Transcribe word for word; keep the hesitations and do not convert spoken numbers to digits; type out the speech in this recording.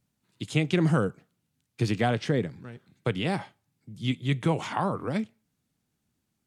You can't get him hurt because you got to trade him. Right. But yeah, you, you go hard, right?